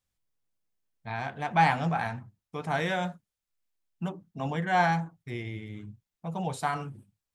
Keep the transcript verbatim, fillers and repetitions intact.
Là là bàn đó bạn, tôi thấy ờ, lúc nó mới ra thì nó có màu xanh,